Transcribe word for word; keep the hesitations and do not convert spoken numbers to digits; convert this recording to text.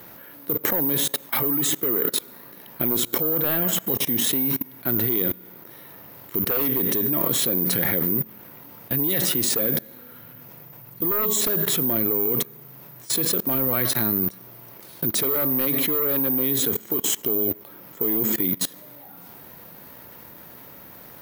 the promised Holy Spirit, and has poured out what you see and hear. For David did not ascend to heaven, and yet he said, the Lord said to my Lord, sit at my right hand, until I make your enemies a footstool for your feet.